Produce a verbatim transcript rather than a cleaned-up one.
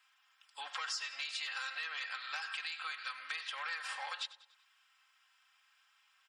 ऊपर से नीचे आने में अल्लाह के लिए कोई लंबे चौड़े फौज